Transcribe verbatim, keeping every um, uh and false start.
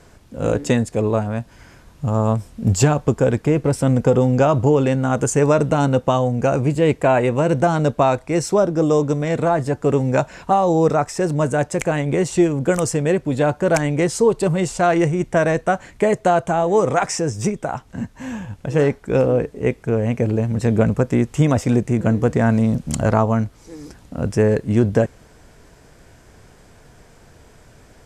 Change कर लो है, जाप करके प्रसन्न करूंगा, भोलेनाथ से वरदान पाऊंगा, विजय का ये वरदान पाके स्वर्ग लोग में राज करूंगा। आओ राक्षस मजा चकाएंगे, शिव गणों से मेरे पूजा कराएंगे, सोच हमेशा यही था रहता, कहता था वो राक्षस जीता। अच्छा एक एक हे केल्ले म्हणजे गणपती थीम आशिल्ली ती गणपती आनी रावण जे युद्ध